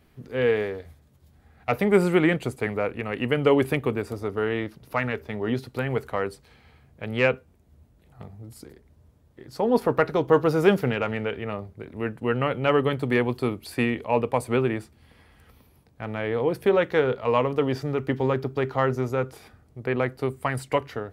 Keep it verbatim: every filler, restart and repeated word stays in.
uh, I think this is really interesting that, you know, even though we think of this as a very finite thing, we're used to playing with cards, and yet, you know, it's, it's almost for practical purposes infinite. I mean, that, you know, we're, we're not, never going to be able to see all the possibilities. And I always feel like a, a lot of the reason that people like to play cards is that they like to find structure.